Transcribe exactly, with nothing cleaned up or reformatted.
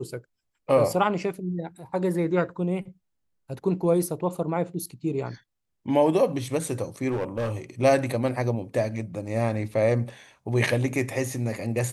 فلوسك. اه فالصراحه انا شايف ان حاجه زي دي هتكون ايه، هتكون كويسه، هتوفر معايا فلوس كتير يعني. الموضوع مش بس توفير والله، لا دي كمان حاجة ممتعة جدا يعني، فاهم؟ وبيخليك تحس انك انجزت